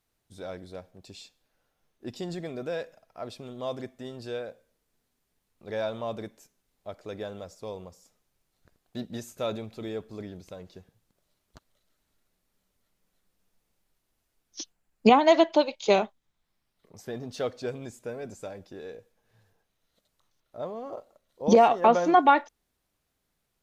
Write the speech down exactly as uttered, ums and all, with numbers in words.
Güzel güzel, müthiş. İkinci günde de abi şimdi Madrid deyince Real Madrid akla gelmezse olmaz. Bir, bir stadyum turu yapılır gibi sanki. Yani evet tabii ki. Senin çok canın istemedi sanki. Ama olsun Ya ya ben aslında bak